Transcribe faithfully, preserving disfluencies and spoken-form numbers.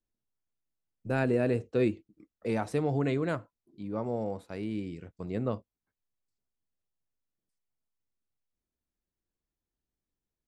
Dale, dale, estoy. Eh, hacemos una y una y vamos ahí respondiendo.